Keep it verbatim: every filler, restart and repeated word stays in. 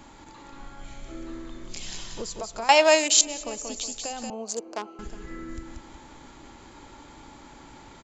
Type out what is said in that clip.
успокаивающая классическая музыка